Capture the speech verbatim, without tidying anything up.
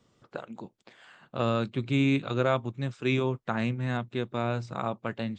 लगता है उनको। अ, क्योंकि अगर आप उतने फ्री हो, टाइम है आपके पास, आप अटेंशन